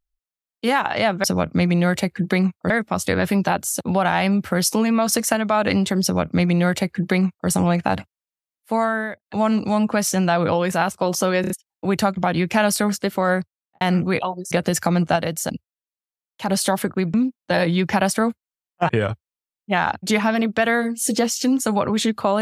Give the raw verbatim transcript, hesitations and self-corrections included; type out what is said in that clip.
Yeah, yeah. So what maybe neurotech could bring, very positive. I think that's what I'm personally most excited about in terms of what maybe neurotech could bring or something like that. For one one question that we always ask also is, we talked about you catastrophes before, and we always get this comment that it's um, catastrophically boom, the you catastrophe. Yeah. Yeah. Do you have any better suggestions of what we should call it?